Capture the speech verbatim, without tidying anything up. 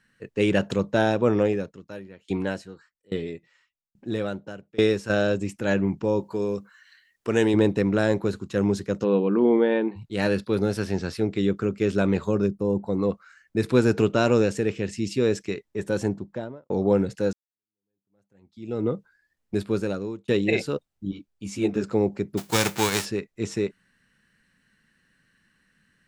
de ir a trotar, bueno, no ir a trotar, ir al gimnasio, eh, levantar pesas, distraerme un poco, poner mi mente en blanco, escuchar música a todo volumen, ya después, ¿no? Esa sensación que yo creo que es la mejor de todo cuando después de trotar o de hacer ejercicio es que estás en tu cama o bueno, estás más tranquilo, ¿no? Después de la ducha y Sí, eso, y, y sientes como que tu cuerpo, ese, ese,